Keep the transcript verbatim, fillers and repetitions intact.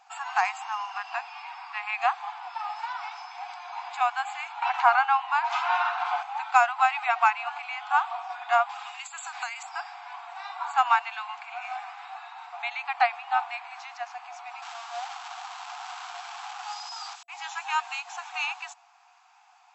सत्ताईस नवंबर तक रहेगा। चौदह से अठारह नवंबर तक कारोबारी व्यापारियों के लिए था और अब उन्नीस से सत्ताईस तक सामान्य लोगों के लिए। मेले का टाइमिंग आप देख लीजिए जैसा कि इसमें लिखा हुआ है। जैसा कि आप देख सकते हैं कि